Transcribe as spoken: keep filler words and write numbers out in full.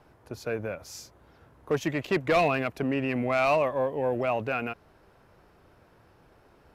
to say this. Of course, you could keep going up to medium well or, or, or well done.